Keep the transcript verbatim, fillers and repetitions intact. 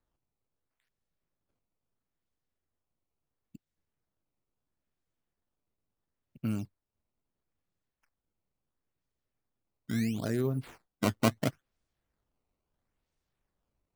مم. مم. ايوه.